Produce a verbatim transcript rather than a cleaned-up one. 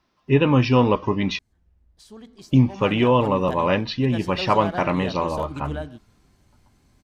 Era major en la província inferior en la de València i baixava encara més a l'Alacant.